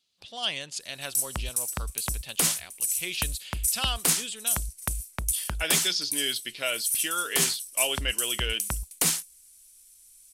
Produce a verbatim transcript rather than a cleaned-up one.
appliance and has more general purpose potential applications. Tom, news or not? I think this is news because Pure is always made really good